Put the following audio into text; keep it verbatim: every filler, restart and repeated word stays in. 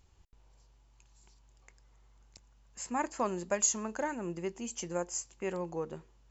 смартфоны с большим экраном две тысячи двадцать первого года